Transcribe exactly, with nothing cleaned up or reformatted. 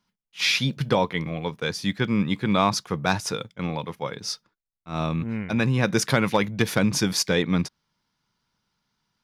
sheepdogging all of this. You couldn't you couldn't ask for better in a lot of ways. Um, mm. And then he had this kind of like defensive statement.